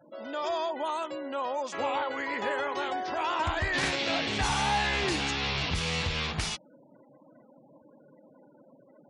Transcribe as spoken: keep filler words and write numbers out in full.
No one knows why we hear them cry in the night.